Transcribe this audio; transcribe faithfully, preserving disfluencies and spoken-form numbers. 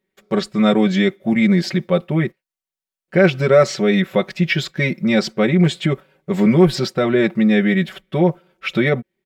в простонародье куриной слепотой, каждый раз своей фактической неоспоримостью вновь заставляет меня верить в то, что я